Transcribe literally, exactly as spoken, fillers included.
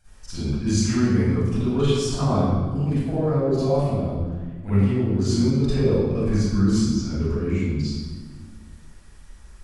is dreaming of the delicious time, only four hours off now, when he will resume the tale of his bruises and abrasions.